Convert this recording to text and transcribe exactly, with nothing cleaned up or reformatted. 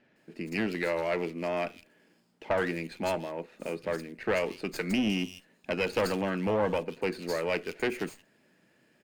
fifteen years ago, I was not targeting smallmouth. I was targeting trout. So to me, as I started to learn more about the places where I like to fish,